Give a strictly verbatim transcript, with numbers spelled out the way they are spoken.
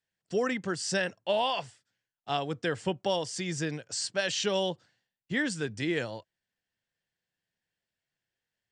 forty percent off uh, with their football season special. Here's the deal.